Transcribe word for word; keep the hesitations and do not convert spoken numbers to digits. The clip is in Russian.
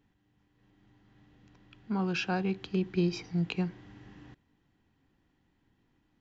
малышарики песенки